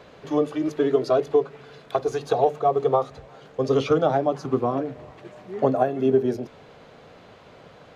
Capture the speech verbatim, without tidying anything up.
Die Friedensbewegung Salzburg hat es sich zur Aufgabe gemacht, unsere schöne Heimat zu bewahren und allen Lebewesen